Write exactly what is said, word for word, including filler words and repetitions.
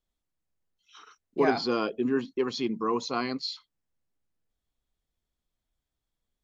What yeah. is uh? Have you ever seen Bro Science?